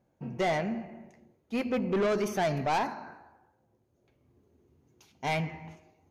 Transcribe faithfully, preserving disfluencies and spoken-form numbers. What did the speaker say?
then keep it below the sign bar and